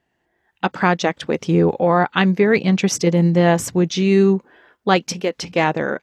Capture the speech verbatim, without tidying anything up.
a project with you, or I'm very interested in this. Would you like to get together?